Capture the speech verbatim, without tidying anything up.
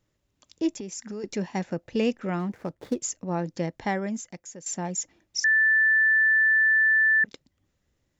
It is good to have a playground for kids while their parents exercise.